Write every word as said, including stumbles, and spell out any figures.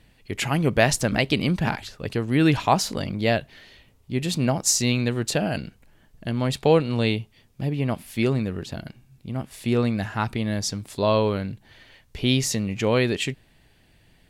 you're trying your best to make an impact. Like, you're really hustling, yet you're just not seeing the return. And most importantly, maybe you're not feeling the return. You're not feeling the happiness and flow and peace and joy that should.